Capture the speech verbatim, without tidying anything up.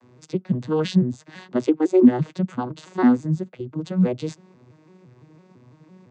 contortions, but it was enough to prompt thousands of people to register.